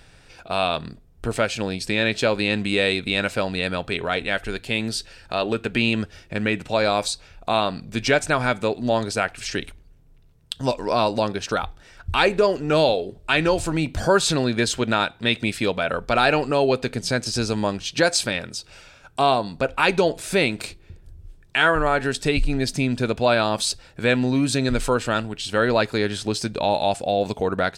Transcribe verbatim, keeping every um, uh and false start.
um, professional leagues, the N H L, the N B A, the N F L, and the M L B, right? After the Kings uh, lit the beam and made the playoffs, um, the Jets now have the longest active streak, uh, longest drought. I don't know. I know for me personally, this would not make me feel better, but I don't know what the consensus is amongst Jets fans. Um, but I don't think Aaron Rodgers taking this team to the playoffs, them losing in the first round, which is very likely. I just listed all, off all of the quarterbacks.